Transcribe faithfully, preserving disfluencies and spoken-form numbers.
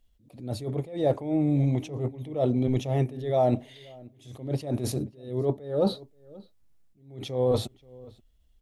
nació porque había como un mucho choque cultural, donde mucha gente llegaban, muchos comerciantes eh, europeos, y muchos